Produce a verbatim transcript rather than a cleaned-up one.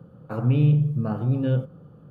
Armee, Marine